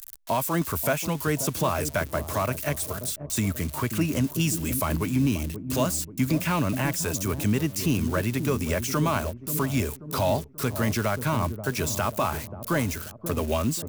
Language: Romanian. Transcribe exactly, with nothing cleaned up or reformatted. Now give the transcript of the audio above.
Offering professional-grade supplies backed by product experts so you can quickly and easily find what you need. Plus, you can count on access to a committed team ready to go the extra mile for you. Call, click Grainger dot com, or just stop by. Grainger, for the ones